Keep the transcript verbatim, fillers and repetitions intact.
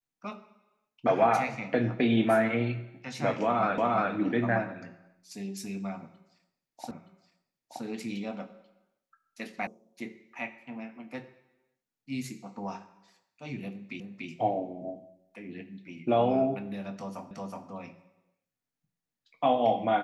ก็ แบอา บว่าแช่แข็งเป็นครับ ปีไหม ก็แชแบ่บวแข็่า งมาปว่าระมาณ อยูอ่ืม ได้นประมาาน ณนั้นเลย ซื้อ ซื้อมาแบบ ซ ซื้อทีก็แบบ เจ็ดแปด เจ็ด แพ็กใช่ไหม มันก็ ยี่สิบ กว่าตัว ก็อยู่ได้เป็นปี เป็นปี อ๋อ ก็อยู่ได้เป็นปี แเพลร้าว ะว่ามันเดือนละตัว สอง ตัว สอง ตัวเอง เอาออกมา